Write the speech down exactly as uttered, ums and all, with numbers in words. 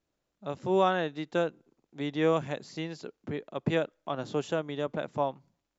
a full unedited video has since appeared on a social media platform